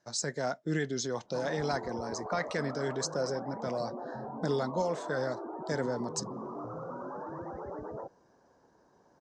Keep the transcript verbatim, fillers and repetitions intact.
sekä yritysjohtaja, eläkeläisiä. Kaikkia niitä yhdistää se, että ne pelaa mielellään golfia ja terveemmät sitten